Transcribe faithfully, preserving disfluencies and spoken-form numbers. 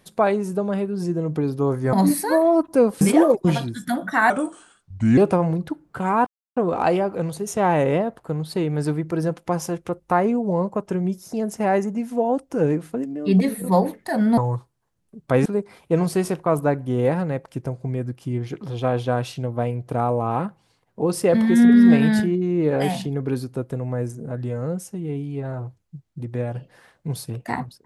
os países dão uma reduzida no preço do avião. E Nossa, volta, eu fui meu, tava longe. tudo tão caro. Deu, tava muito caro. Aí a- eu não sei se é a época, não sei, mas eu vi, por exemplo, passagem pra Taiwan, quatro mil e quinhentos reais e de volta. Eu falei, meu E de Deus. volta, no... País, eu não sei se é por causa da guerra, né? Porque estão com medo que já já a China vai entrar lá, ou se é porque Hum, simplesmente a é. China e o Brasil tá tendo mais aliança e aí a libera. Não sei. Não sei.